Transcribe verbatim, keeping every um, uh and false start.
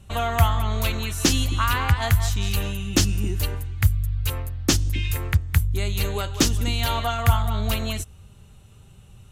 Never wrong when you see I achieve. Yeah, you accuse me of a wrong when you